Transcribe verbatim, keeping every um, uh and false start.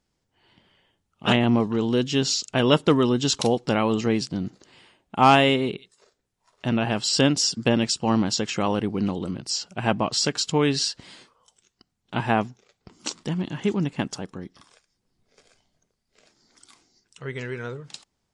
I am a religious, I left the religious cult that I was raised in. I, and I have since been exploring my sexuality with no limits. I have bought sex toys. I have, damn it, I hate when I can't type right. Are you going to read another one?